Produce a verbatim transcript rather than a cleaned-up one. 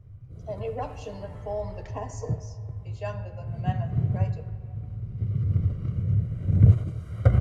An eruption that formed the castles is younger than the mammoth crater.